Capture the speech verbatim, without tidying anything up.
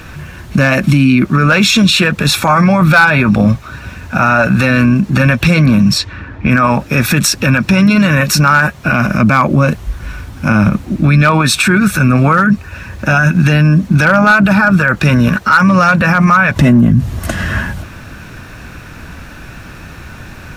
that the relationship is far more valuable uh, than than opinions. You know, if it's an opinion and it's not uh, about what uh, we know is truth in the Word, uh, then they're allowed to have their opinion. I'm allowed to have my opinion.